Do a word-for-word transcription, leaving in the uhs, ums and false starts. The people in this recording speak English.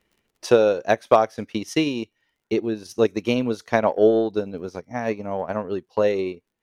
to Xbox and P C, it was like the game was kind of old, and it was like, ah, you know, I don't really play